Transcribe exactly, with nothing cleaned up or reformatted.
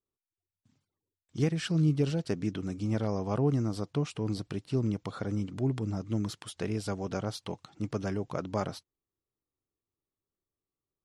Я решил не держать обиду на генерала Воронина за то, что он запретил мне похоронить Бульбу на одном из пустырей завода «Росток», неподалеку от Бароста.